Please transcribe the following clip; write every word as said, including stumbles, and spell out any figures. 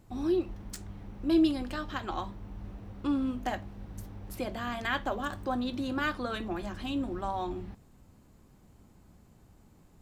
โอ๊ยไม่มีเงิน เก้าพัน เหรออืมแต่เสียดายนะแต่ว่าตัวนี้ดีมากเลยหมออยากให้หนูลอง